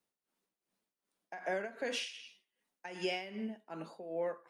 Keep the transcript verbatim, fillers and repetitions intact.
A oireachais a dhéanamh an chóir